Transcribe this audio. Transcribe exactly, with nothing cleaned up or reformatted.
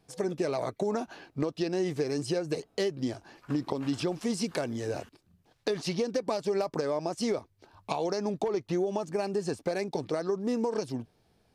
frente a la vacuna no tiene diferencias de etnia, ni condición física, ni edad. El siguiente paso es la prueba masiva. Ahora en un colectivo más grande se espera encontrar los mismos resultados.